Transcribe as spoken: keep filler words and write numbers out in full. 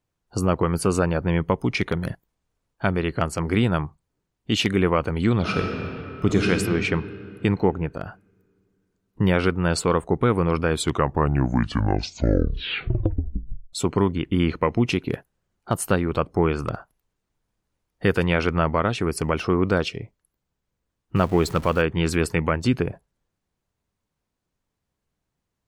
знакомиться с занятными попутчиками, американцем Грином и щеголеватым юношей, путешествующим инкогнито. Неожиданная ссора в купе вынуждает всю компанию выйти на станцию. Супруги и их попутчики отстают от поезда. Это неожиданно оборачивается большой удачей. На поезд нападают неизвестные бандиты,